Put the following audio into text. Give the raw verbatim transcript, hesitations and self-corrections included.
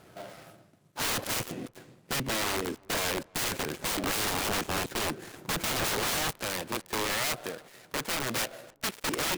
We're talking about fifty-eight